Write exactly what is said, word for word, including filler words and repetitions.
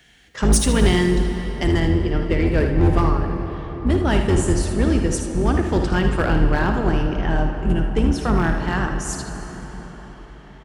comes to an end, and then, you know, there you go, you move on. Midlife is this really this wonderful time for unraveling, uh, you know, things from our past.